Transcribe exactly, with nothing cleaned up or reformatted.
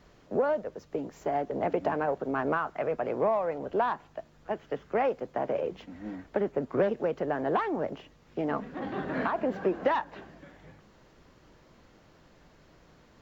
word that was being said, and every time I opened my mouth, everybody roaring with laughter. That's just great at that age. Mm-hmm. But it's a great way to learn a language, you know. I can speak Dutch.